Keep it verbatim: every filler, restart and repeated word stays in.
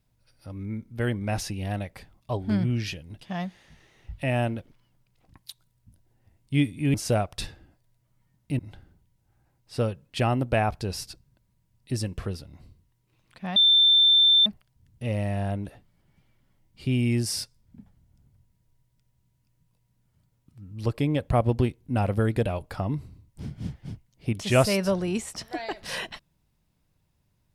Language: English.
a very messianic allusion. Hmm. Okay. And you you accept in so John the Baptist is in prison. Okay. And he's looking at probably not a very good outcome. He to just say the least. Right.